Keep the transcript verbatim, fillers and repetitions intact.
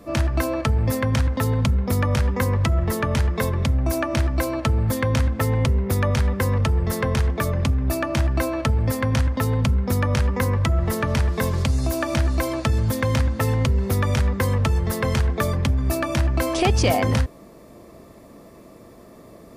Kitchen.